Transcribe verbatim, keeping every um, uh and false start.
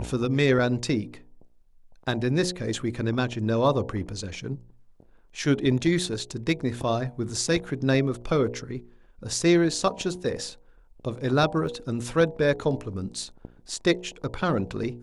for the mere antique, and in this case we can imagine no other prepossession, should induce us to dignify with the sacred name of poetry a series such as this of elaborate and threadbare compliments, stitched apparently